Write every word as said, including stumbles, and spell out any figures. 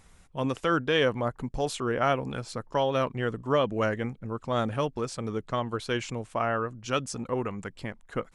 On the third day of my compulsory idleness, I crawled out near the grub wagon and reclined helpless under the conversational fire of Judson Odom, the camp cook.